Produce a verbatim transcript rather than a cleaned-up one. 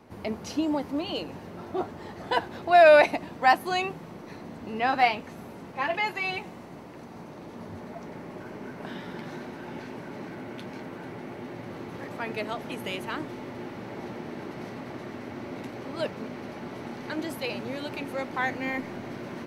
and team with me. wait, wait, wait. Wrestling? No thanks. Kinda busy. Hard to find good help these days, huh? Look, I'm just saying, you're looking for a partner.